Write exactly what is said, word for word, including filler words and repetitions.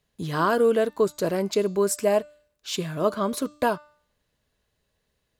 ह्या रोलर कोस्टरांचेर बसल्यार शेळो घाम सुट्टा.